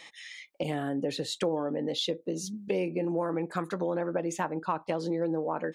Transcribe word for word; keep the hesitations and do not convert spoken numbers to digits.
and there's a storm and the ship is big and warm and comfortable and everybody's having cocktails and you're in the water